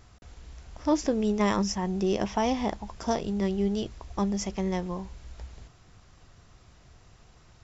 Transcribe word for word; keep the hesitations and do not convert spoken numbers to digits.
close to midnight on Sunday a fire had occurred in a unit on the second level